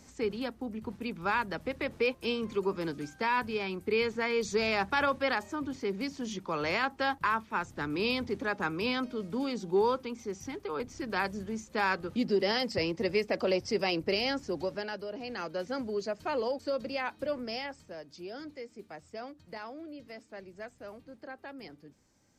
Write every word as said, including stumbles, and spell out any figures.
parceria público-privada, P P P, entre o governo do estado e a empresa Egea para a operação dos serviços de coleta, afastamento e tratamento do esgoto em sessenta e oito cidades do estado. E durante a entrevista coletiva à imprensa, o governador Reinaldo Azambuja falou sobre a promessa de antecipação da universalização do tratamento.